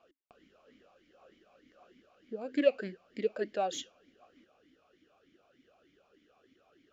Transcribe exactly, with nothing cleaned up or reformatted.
Я грека трикотаж.